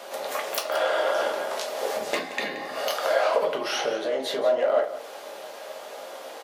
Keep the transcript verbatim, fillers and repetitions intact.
Otóż zainicjowanie